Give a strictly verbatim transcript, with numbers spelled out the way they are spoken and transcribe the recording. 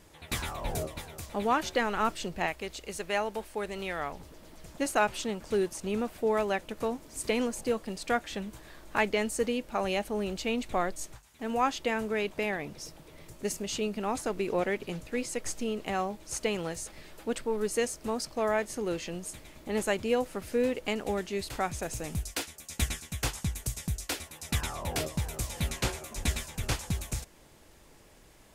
A washdown option package is available for the Nero. This option includes NEMA four electrical, stainless steel construction, high-density polyethylene change parts, and washdown grade bearings. This machine can also be ordered in three sixteen L stainless, which will resist most chloride solutions and is ideal for food and or juice processing.